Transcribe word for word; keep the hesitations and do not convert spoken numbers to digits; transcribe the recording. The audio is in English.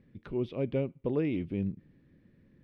because I don't believe in